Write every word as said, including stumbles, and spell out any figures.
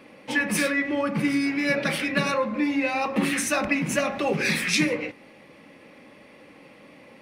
Že celý môj tým je taký národný a bude sa byť za to, že